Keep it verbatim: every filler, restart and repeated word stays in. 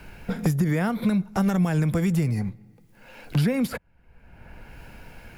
с девиантным анормальным поведением. Джеймс